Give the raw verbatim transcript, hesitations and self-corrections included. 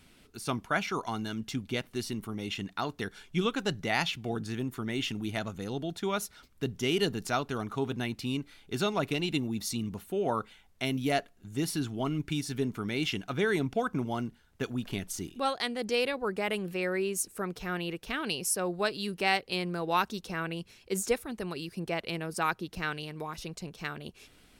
some pressure on them to get this information out there. You look at the dashboards of information we have available to us, the data that's out there on COVID nineteen is unlike anything we've seen before, and yet this is one piece of information, a very important one, that we can't see. Well, and the data we're getting varies from county to county. So what you get in Milwaukee County is different than what you can get in Ozaukee County and Washington County.